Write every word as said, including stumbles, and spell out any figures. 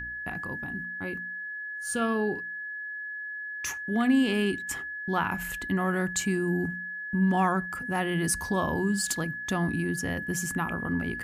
back open, right? So twenty-eight left in order to mark that it is closed. Like, don't use it. This is not a runway you can